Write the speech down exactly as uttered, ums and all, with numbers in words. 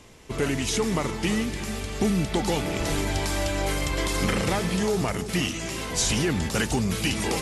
televisión martí punto com. Radio Martí, siempre contigo.